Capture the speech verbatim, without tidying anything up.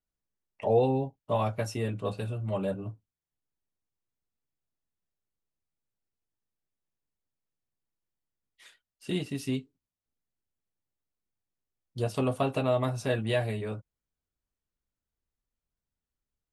Oh, no, acá sí el proceso es molerlo. Sí, sí, sí. Ya solo falta nada más hacer el viaje. Yo